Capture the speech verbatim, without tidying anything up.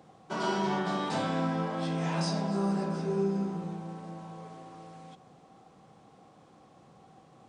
She hasn't got a clue.